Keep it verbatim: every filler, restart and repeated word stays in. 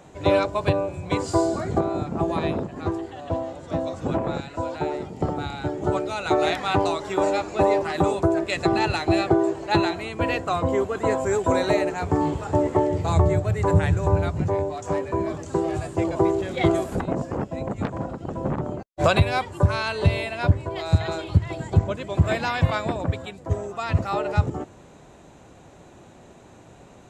นี่ครับก็เป็นมิสฮาวายนะครับไปประกวดมาแล้วก็ได้มาผู้คนก็หลั่งไหลมาต่อคิวนะครับเพื่อที่จะถ่ายรูปสังเกตจากด้านหลังนะครับด้านหลังนี่ไม่ได้ต่อคิวเพื่อที่จะซื้ออูคูเลเล่นะครับต่อคิวเพื่อที่จะถ่ายรูปนะครับนั่นคือขอถ่ายเลยนะครับเทคกับพิเชอร์วิดีโอตอนนี้นะครับทะเลนะครับคนที่ผมเคยเล่าให้ฟังว่าผมไปกินปูบ้านเขานะครับ